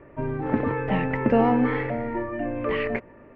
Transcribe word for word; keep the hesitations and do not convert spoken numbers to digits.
Tak to... Tak.